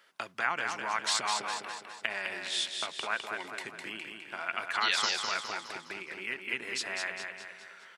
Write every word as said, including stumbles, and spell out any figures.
about as rock solid as a platform could be, uh, a console yeah. platform could be. I mean, it, it has had